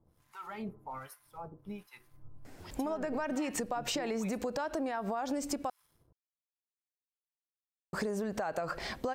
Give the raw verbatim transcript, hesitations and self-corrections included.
Молодогвардейцы пообщались с депутатами о важности результатах.